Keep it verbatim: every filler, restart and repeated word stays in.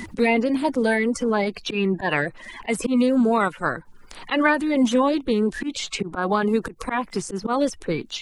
Brandon had learned to like Jane better as he knew more of her, and rather enjoyed being preached to by one who could practice as well as preach.